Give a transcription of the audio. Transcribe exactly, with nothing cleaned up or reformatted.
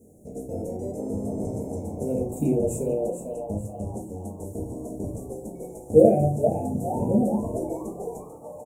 Another key I'll show. That, that, that.